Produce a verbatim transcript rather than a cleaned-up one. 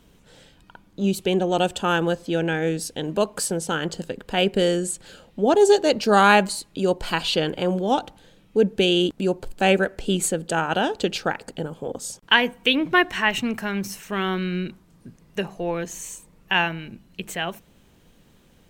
You spend a lot of time with your nose in books and scientific papers. What is it that drives your passion, and what would be your favourite piece of data to track in a horse? I think my passion comes from the horse um, itself.